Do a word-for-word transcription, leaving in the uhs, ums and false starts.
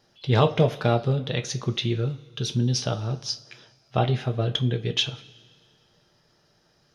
Die Hauptaufgabe der Exekutive, des Ministerrats, war die Verwaltung der Wirtschaft.